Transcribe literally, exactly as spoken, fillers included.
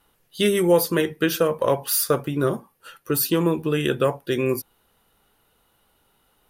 Here he was made bishop of Sabina, presumably adopting